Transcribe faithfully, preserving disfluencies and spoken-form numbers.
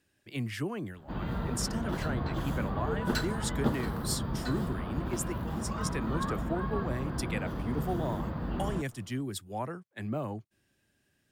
enjoying your lawn instead of trying to keep it alive, there's good news. TruGreen is the easiest and most affordable way to get a beautiful lawn. All you have to do is water and mow